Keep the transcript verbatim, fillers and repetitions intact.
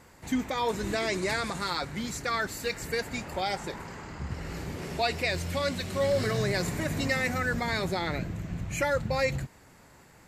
two thousand nine Yamaha V-Star six fifty Classic. Bike has tons of chrome. It only has fifty-nine hundred miles on it. Sharp bike.